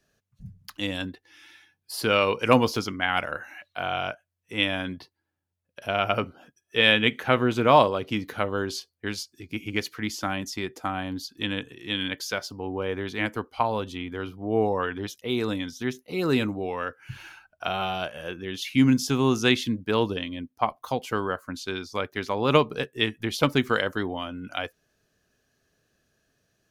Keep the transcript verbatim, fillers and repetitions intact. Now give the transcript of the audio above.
And so it almost doesn't matter. Uh, and uh, and it covers it all. Like he covers, there's he gets pretty sciencey at times in a in an accessible way. There's anthropology, there's war, there's aliens, there's alien war. Uh, there's human civilization building and pop culture references. Like there's a little bit, it, there's something for everyone. I